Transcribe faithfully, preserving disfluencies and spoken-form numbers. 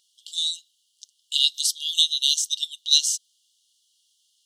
called God this morning and asked that he would bless